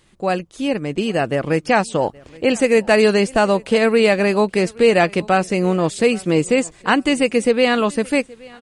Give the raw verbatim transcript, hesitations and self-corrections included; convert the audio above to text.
cualquier medida de rechazo. El secretario de Estado Kerry agregó que espera que pasen unos seis meses antes de que se vean los efectos.